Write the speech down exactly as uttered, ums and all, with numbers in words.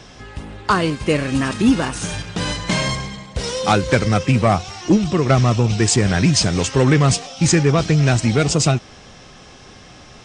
Alternativas. Alternativa, un programa donde se analizan los problemas y se debaten las diversas alternativas.